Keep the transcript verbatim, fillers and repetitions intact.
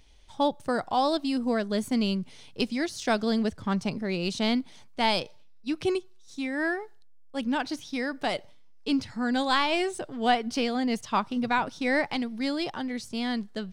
hope for all of you who are listening, if you're struggling with content creation, that you can hear, like not just hear, but internalize what Jaylin is talking about here and really understand the